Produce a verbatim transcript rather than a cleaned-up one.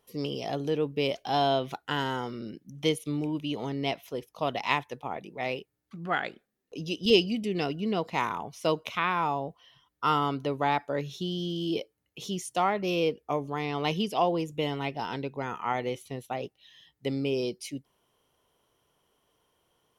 me a little bit of um this movie on Netflix called The After Party, right? Right. Y- yeah, you do know. You know Kyle. So Kyle, um, the rapper, he he started around, like, he's always been like an underground artist since like the mid two